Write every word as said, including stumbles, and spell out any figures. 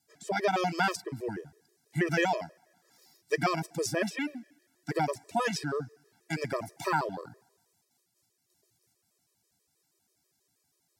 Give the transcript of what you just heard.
So I got to unmask them for you. Here they are. The God of possession, the God of pleasure, and the God of power.